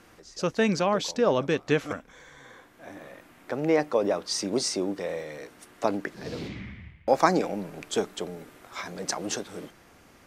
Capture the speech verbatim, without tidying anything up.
So things are still a bit different.